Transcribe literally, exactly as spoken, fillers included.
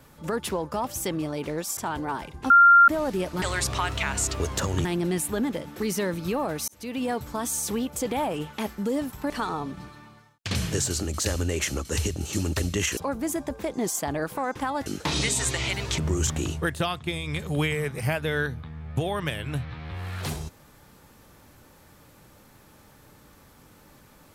Virtual golf simulators, Tonride. Ability at Miller's Podcast with Tony Langham is limited. Reserve your Studio Plus suite today at live dot com. This is an examination of the hidden human condition. Or visit the fitness center for a Peloton. This is the Hidden Brewski. We're talking with Heather Boorman.